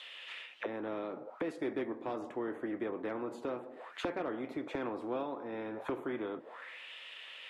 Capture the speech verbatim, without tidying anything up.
and uh, basically a big repository for you to be able to download stuff. Check out our YouTube channel as well, and feel free to